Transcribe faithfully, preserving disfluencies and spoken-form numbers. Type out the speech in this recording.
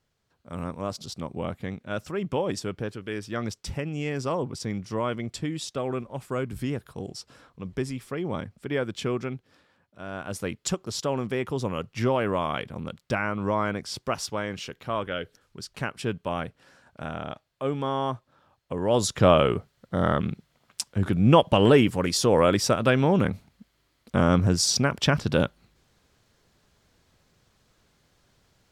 All right, well, that's just not working. Uh, three boys who appear to be as young as ten years old were seen driving two stolen off-road vehicles on a busy freeway. Video of the children uh, as they took the stolen vehicles on a joyride on the Dan Ryan Expressway in Chicago was captured by uh, Omar Orozco, um, who could not believe what he saw early Saturday morning. Um, has Snapchatted it.